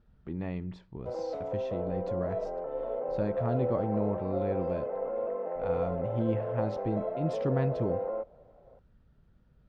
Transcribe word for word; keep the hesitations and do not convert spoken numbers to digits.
be named was officially laid to rest, so it kind of got ignored a little bit. Um, he has been instrumental